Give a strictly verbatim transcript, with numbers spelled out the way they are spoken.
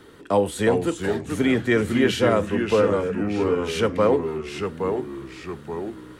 ausente, ausente deveria ter viajado, viajado para o Japão, Japão, Japão